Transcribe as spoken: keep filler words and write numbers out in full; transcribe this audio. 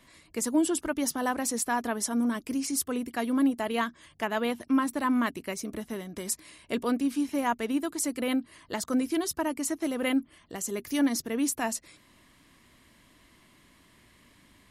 que según sus propias palabras está atravesando una crisis política y humanitaria cada vez más dramática y sin precedentes. El pontífice ha pedido que se creen las condiciones para que se celebren las elecciones previstas.